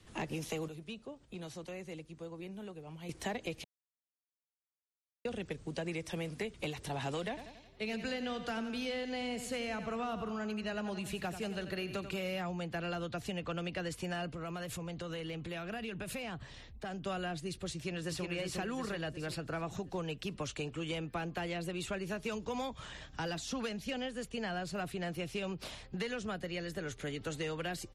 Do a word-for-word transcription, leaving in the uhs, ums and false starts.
a quince euros y pico, y nosotros desde el equipo de gobierno lo que vamos a instar es que repercuta directamente en las trabajadoras. En el Pleno también eh, se aprobaba por unanimidad la modificación del crédito que aumentará la dotación económica destinada al programa de fomento del empleo agrario, el P F E A, tanto a las disposiciones de seguridad y salud relativas al trabajo con equipos que incluyen pantallas de visualización, como a las subvenciones destinadas a la financiación de los materiales de los proyectos de obras